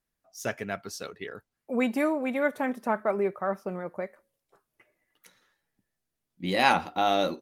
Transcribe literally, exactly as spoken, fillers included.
second episode here. We do we do have time to talk about Leo Carlson real quick. Yeah, uh,